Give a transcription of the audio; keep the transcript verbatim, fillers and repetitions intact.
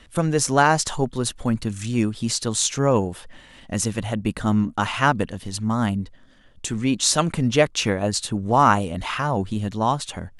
From this last hopeless point of view, he still strove, as if it had become a habit of his mind, to reach some conjecture as to why and how he had lost her.